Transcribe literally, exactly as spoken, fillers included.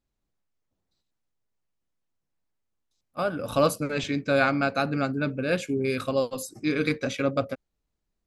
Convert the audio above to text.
اه لا، خلاص ماشي، انت يا عم هتعدي من عندنا ببلاش وخلاص، الغي التاشيرات بقى.